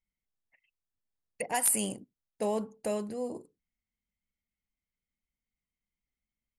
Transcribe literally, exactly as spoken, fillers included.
Assim, todo, todo.